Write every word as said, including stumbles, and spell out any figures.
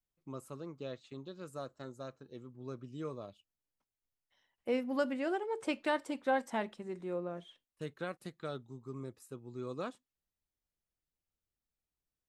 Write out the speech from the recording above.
Masalın gerçeğinde de zaten zaten evi bulabiliyorlar. Ev bulabiliyorlar ama tekrar tekrar terk ediliyorlar. Tekrar tekrar Google Maps'te buluyorlar.